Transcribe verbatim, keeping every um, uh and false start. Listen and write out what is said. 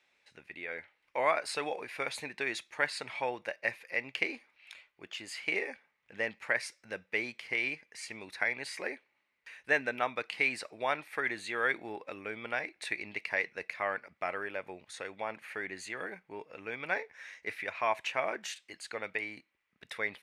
to the video. Alright, so what we first need to do is press and hold the F N key, which is here, and then press the B key simultaneously. Then the number keys one through to zero will illuminate to indicate the current battery level. So one through to zero will illuminate. If you're half charged, it's going to be between